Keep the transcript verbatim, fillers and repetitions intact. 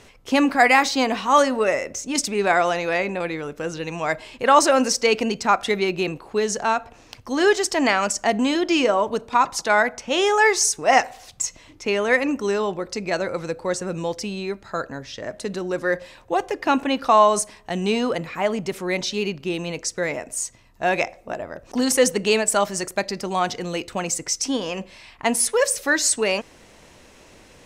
Kim Kardashian Hollywood. Used to be viral anyway, nobody really plays it anymore. It also owns a stake in the top trivia game Quiz Up. Glue just announced a new deal with pop star Taylor Swift. Taylor and Glue will work together over the course of a multi-year partnership to deliver what the company calls a new and highly differentiated gaming experience. Okay, whatever. Glue says the game itself is expected to launch in late twenty sixteen, and Swift's first swing